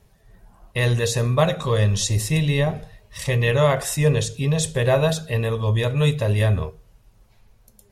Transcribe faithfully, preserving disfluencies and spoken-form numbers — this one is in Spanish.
El desembarco en Sicilia generó acciones inesperadas en el gobierno italiano.